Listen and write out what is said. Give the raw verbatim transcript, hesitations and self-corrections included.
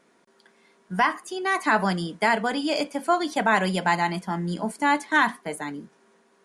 وقتی نتوانید دربارهی اتفاقی که برای بدنتان میافتد حرف بزنید